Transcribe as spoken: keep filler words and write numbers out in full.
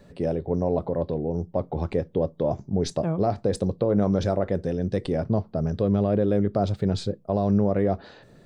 Eli kun nollakorot on ollut pakko hakea tuottoa muista Joo. lähteistä, mutta toinen on myös ihan rakenteellinen tekijä, että no, tämä meidän toimiala edelleen ylipäänsä finanssiala on nuori ja